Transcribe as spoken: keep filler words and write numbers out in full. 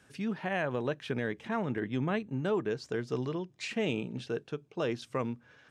If you have a lectionary calendar, you might notice there's a little change that took place from